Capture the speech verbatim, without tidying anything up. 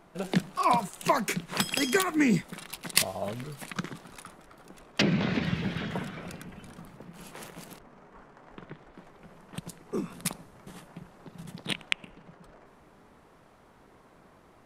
Oh fuck! They got me. Fog.